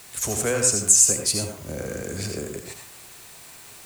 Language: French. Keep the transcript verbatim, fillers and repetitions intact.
Il faut faire cette distinction. Euh,